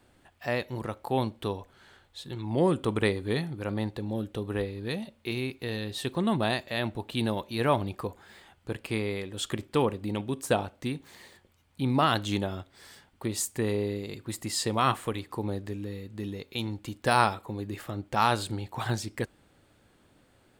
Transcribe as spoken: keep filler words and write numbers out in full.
È un racconto molto breve, veramente molto breve e eh, secondo me è un pochino ironico perché lo scrittore Dino Buzzati immagina queste, questi semafori come delle, delle entità, come dei fantasmi quasi